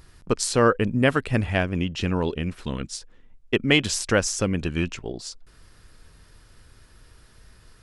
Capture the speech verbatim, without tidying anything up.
But, sir, it never can have any general influence. It may distress some individuals.